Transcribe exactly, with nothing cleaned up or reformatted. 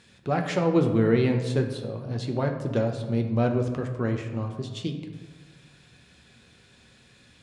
Blackshaw was weary and said so, as he wiped the dust, made mud with perspiration off his cheek.